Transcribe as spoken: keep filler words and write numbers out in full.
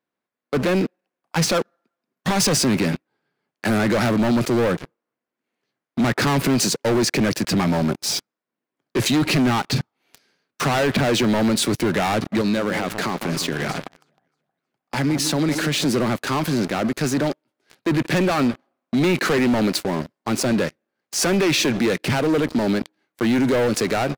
But then I start processing again, and I go have a moment with the Lord. My confidence is always connected to my moments. If you cannot prioritize your moments with your God, you'll never have confidence in your God. I meet so many Christians that don't have confidence in God because they don't, they depend on me creating moments for them on Sunday. Sunday should be a catalytic moment for you to go and say, God,